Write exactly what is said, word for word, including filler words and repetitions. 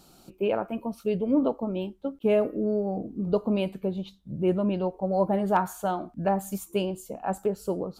Ela tem construído um documento, que é o documento que a gente denominou como Organização da Assistência às Pessoas